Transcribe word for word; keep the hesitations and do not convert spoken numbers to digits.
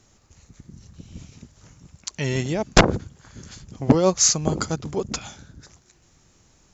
Yep, well, самокат бота.